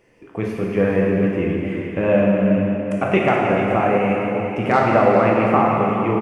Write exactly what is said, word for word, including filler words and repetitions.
questo genere di obiettivi. Ehm, a te capita di fare, ti capita o hai mai fatto, io